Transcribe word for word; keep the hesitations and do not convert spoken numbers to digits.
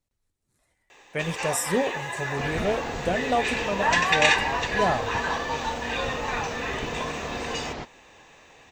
Wenn ich das so umformuliere, dann lautet meine Antwort ja.